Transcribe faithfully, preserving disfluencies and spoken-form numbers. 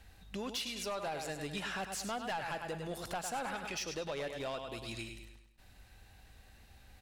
دو چیزا در زندگی حتما در حد مختصر هم که شده باید یاد بگیرید.